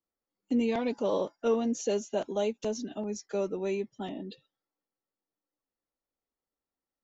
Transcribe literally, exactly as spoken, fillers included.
In the article, Owen says that life doesn't always go the way you planned.